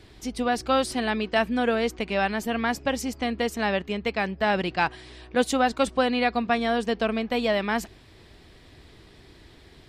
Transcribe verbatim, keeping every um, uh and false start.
y chubascos en la mitad noroeste que van a ser más persistentes en la vertiente cantábrica. Los chubascos pueden ir acompañados de tormenta y además